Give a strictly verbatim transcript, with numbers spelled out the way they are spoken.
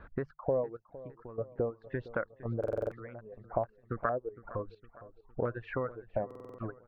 This coral was the sequel of those fish that from the Mediterranean crossed the Barbary coast, or the shores of China.